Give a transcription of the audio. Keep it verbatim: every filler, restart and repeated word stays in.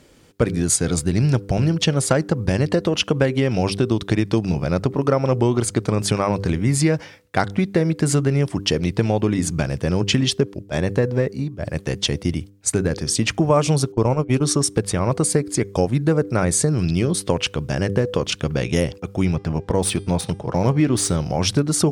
Преди да се разделим, напомням, че на сайта би ен те точка би джи можете да откриете обновената програма на Българската национална телевизия, както и темите за деня в учебните модули с БНТ на училище по Б Н Т две и Б Н Т четири. Следете всичко важно за коронавируса в специалната секция ковид деветнайсет на нюз точка би ен те точка би джи. Ако имате въпроси относно коронавируса, можете да се